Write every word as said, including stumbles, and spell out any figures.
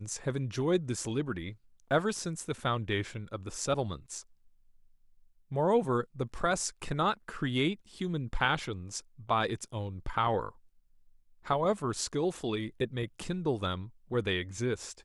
have enjoyed this liberty ever since the foundation of the settlements. Moreover, the press cannot create human passions by its own power. However skillfully it may kindle them where they exist.